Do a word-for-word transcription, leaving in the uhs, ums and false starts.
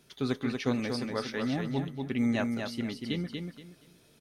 что заключенные соглашения будут применяться всеми теми,